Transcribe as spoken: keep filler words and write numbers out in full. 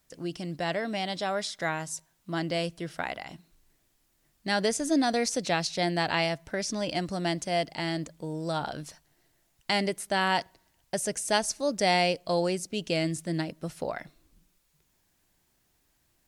we can better manage our stress Monday through Friday. Now, this is another suggestion that I have personally implemented and love, and it's that a successful day always begins the night before.